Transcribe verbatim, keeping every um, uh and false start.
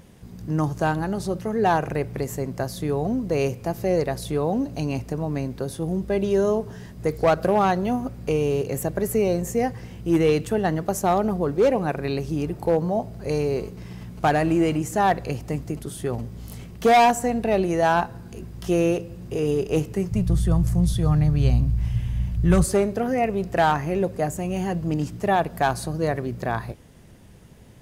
nos dan a nosotros la representación de esta federación en este momento. Eso es un periodo de cuatro años, eh, esa presidencia, y de hecho el año pasado nos volvieron a reelegir como eh, para liderizar esta institución. ¿Qué hace en realidad que eh, esta institución funcione bien? Los centros de arbitraje lo que hacen es administrar casos de arbitraje.